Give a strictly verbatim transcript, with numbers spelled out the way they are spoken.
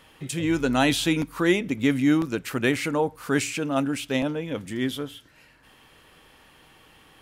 to you the Nicene Creed to give you the traditional Christian understanding of Jesus?